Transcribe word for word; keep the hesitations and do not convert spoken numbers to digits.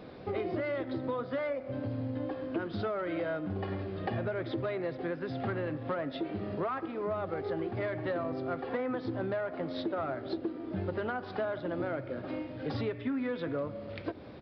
Is there expose? I'm sorry, um, I better explain this because this is printed in French. Rocky Roberts and the Airdells are famous American stars, but they're not stars in America. You see, a few years ago,